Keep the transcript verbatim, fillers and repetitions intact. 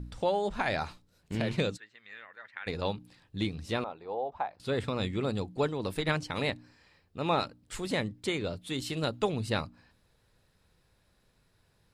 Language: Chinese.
脱欧派啊，在这个最新民调调查里头领先了留欧派，所以说呢，舆论就关注的非常强烈。那么出现这个最新的动向。